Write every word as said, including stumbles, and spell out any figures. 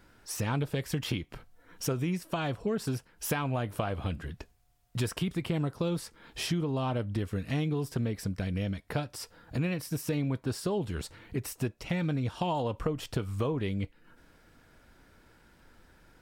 Sound effects are cheap, so these five horses sound like five hundred. Just keep the camera close, shoot a lot of different angles to make some dynamic cuts, and then it's the same with the soldiers. It's the Tammany Hall approach to voting.